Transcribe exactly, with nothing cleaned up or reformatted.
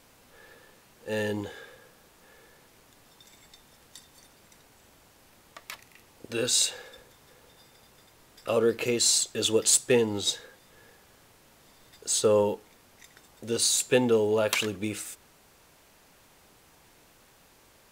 and this outer case is what spins, so this spindle will actually be